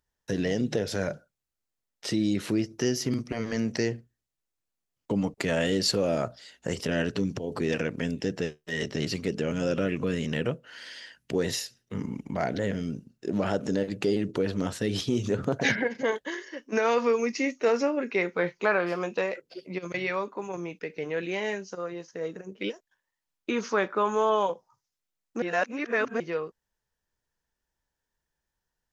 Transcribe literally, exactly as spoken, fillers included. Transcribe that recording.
Excelente, o sea, si fuiste simplemente como que a eso, a, a distraerte un poco y de repente te, te dicen que te van a dar algo de dinero, pues mm, vale, mm, vas a tener que ir pues más seguido. No, fue muy chistoso porque, pues claro, obviamente yo me llevo como mi pequeño lienzo y estoy ahí tranquila. Y fue como, mira, mi veo, y yo,